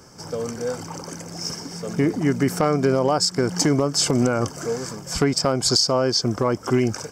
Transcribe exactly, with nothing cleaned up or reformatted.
Stone there. You, you'd be found in Alaska two months from now. Frozen. Three times the size and bright green.